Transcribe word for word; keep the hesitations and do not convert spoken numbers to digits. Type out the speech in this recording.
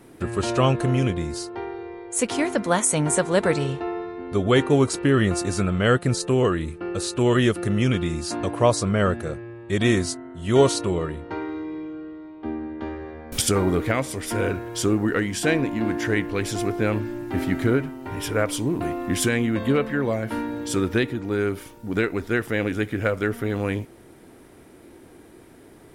For strong communities. Secure the blessings of liberty. The Waco Experience is an American story, a story of communities across America. It is your story. So the counselor said, so are you saying that you would trade places with them if you could? And he said, absolutely. You're saying you would give up your life so that they could live with their, with their families, they could have their family.